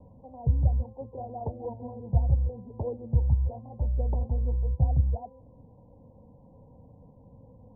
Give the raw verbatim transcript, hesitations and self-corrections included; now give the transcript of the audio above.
Maria não controla o hormônio, várias mãos de olho no esquema do fenômeno, brutalidade.